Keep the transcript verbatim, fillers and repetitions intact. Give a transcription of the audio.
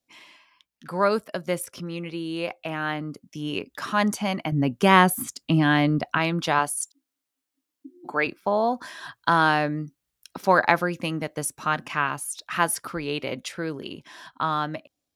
growth of this community and the content and the guest. And I'm just grateful um, for everything that this podcast has created, truly. Um,